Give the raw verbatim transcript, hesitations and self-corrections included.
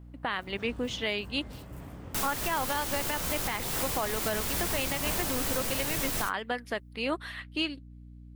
Family भी खुश रहेगी। और क्या होगा, अगर मैं अपने पैशन को फॉलो करूंगी तो कहीं ना कहीं मैं दूसरों के लिए भी मिसाल बन सकती हूँ कि